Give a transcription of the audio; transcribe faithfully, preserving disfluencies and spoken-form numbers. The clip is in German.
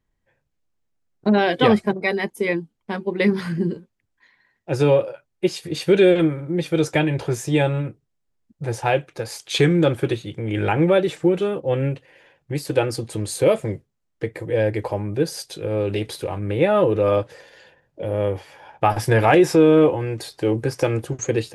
Äh, doch, ich Ja, kann gerne erzählen. Kein Problem. also ich, ich würde, mich würde es gerne interessieren, weshalb das Gym dann für dich irgendwie langweilig wurde und wie du dann so zum Surfen bek- äh, gekommen bist. Äh, lebst du am Meer oder äh, war es eine Reise und du bist dann zufällig